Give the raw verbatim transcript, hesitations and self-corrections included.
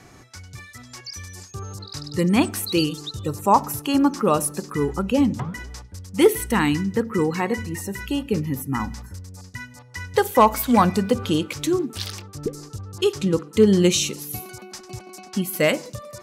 The next day, the fox came across the crow again. This time, the crow had a piece of cake in his mouth. The fox wanted the cake too. It looked delicious. He said,